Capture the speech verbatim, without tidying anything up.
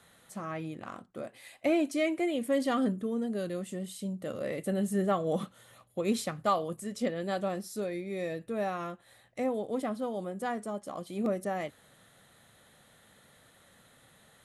差异啦。对，哎，今天跟你分享很多那个留学心得，哎，真的是让我回想到我之前的那段岁月。对啊，哎，我我想说，我们再找找机会再